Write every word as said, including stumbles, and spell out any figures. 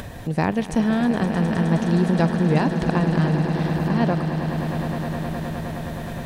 verder te gaan en, en, en met het leven dat ik nu heb. En, en ja, dat ik